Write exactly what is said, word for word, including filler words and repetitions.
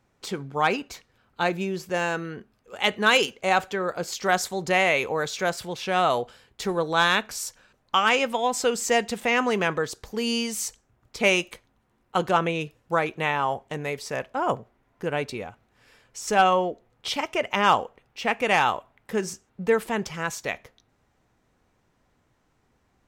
to write. I've used them at night after a stressful day or a stressful show to relax. I have also said to family members, please take a gummy right now. And they've said, oh, good idea. So check it out. Check it out because they're fantastic.